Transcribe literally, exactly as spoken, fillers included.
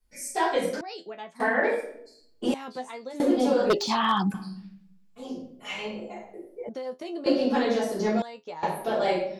stuff is great, what I've heard. Yeah, but I listened to a good job. I I the thing making fun of Justin Timberlake, yes, but, like,